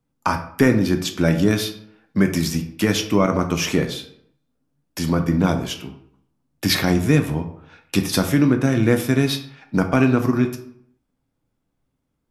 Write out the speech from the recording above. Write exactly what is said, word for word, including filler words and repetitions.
ατένιζε τις πλαγιές με τις δικές του αρματοσιές, τις μαντινάδες του. Τις χαϊδεύω και τις αφήνω μετά ελεύθερες να πάνε να βρουνε